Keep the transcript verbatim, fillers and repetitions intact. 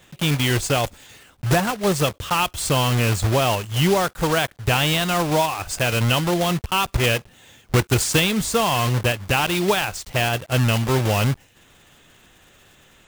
thinking to yourself, that was a pop song as well. You are correct. Diana Ross had a number one pop hit with the same song that Dottie West had a number one